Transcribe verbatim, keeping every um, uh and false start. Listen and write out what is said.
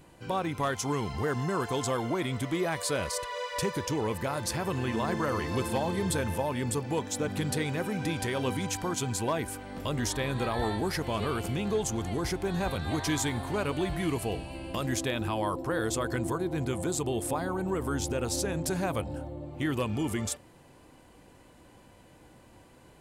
Body Parts Room, where miracles are waiting to be accessed. Take a tour of God's heavenly library with volumes and volumes of books that contain every detail of each person's life. Understand that our worship on earth mingles with worship in heaven, which is incredibly beautiful. Understand how our prayers are converted into visible fire and rivers that ascend to heaven. Hear the moving